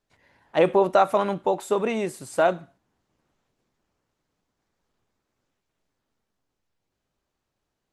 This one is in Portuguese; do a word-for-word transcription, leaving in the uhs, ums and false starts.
Aí o povo tava falando um pouco sobre isso, sabe?